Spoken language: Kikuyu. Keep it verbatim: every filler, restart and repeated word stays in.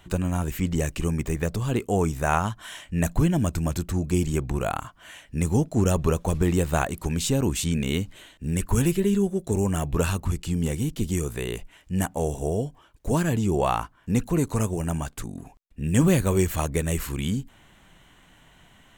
tana na thibidi ya kilomita ithatũ harĩ o ithaa na kwĩna matu matutungĩirie mbura. Nĩ gũkura mbura kwambĩrĩria thaa ikũmi cia rũcinĩ. Nĩ kwĩrĩgĩrĩirwo gũkorwo na mbura hakuhĩ kiumia gĩkĩ gĩothe, na oho kwara riũa nĩ kũrĩkoragwo na matu. Nĩ wega wĩbange na iburi